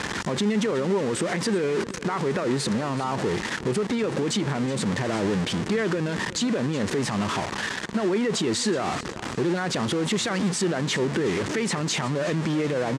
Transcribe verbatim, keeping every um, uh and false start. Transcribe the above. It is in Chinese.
哦，今天就有人问我说，哎，这个拉回到底是什么样的拉回？我说，第一个，国际盘没有什么太大的问题；第二个呢，基本面也非常的好。那唯一的解释啊，我就跟他讲说，就像一支篮球队非常强的 N B A 的篮